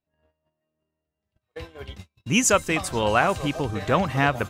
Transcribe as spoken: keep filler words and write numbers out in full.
These updates will allow people who don't have the